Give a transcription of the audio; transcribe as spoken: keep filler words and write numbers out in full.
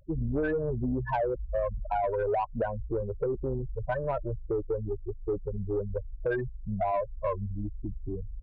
during the height of our lockdown here in the Philippines. If I'm not mistaken, this was taken during the first bout of B C Q.